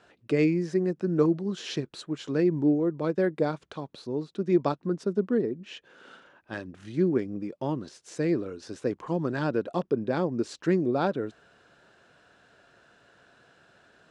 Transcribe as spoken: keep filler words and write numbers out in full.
gazing at the noble ships which lay moored by their gaff topsails to the abutments of the bridge, and viewing the honest sailors as they promenaded up and down the string ladders.